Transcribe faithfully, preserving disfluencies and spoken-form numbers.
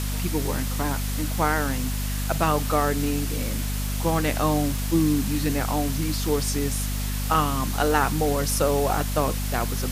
people were inquiring about gardening and growing their own food, using their own resources um, a lot more. So I thought that was a